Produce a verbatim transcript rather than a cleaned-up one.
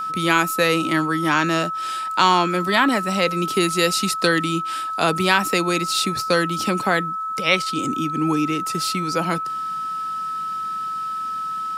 Beyonce and Rihanna. Um, and Rihanna hasn't had any kids yet. She's thirty. Uh, Beyonce waited till she was thirty. Kim Kardashian even waited till she was in her